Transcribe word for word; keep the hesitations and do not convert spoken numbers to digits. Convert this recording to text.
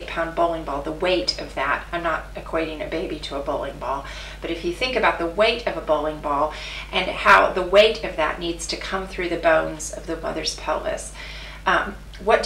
pound bowling ball, the weight of that, I'm not equating a baby to a bowling ball, but if you think about the weight of a bowling ball and how the weight of that needs to come through the bones of the mother's pelvis, um, what